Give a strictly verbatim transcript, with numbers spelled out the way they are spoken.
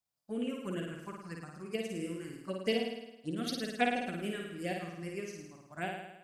junio con el refuerzo de patrullas y de un helicóptero, y no se descarta también ampliar los medios e incorporar